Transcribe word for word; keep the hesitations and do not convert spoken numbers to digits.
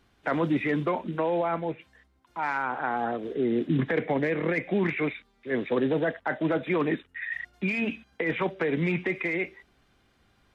Estamos diciendo no vamos a, a eh, interponer recursos sobre esas acusaciones, y eso permite que